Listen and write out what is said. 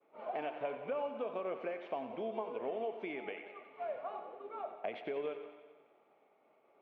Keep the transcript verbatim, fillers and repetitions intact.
En een geweldige reflex van doelman Ronald Veerbeek. Hij speelde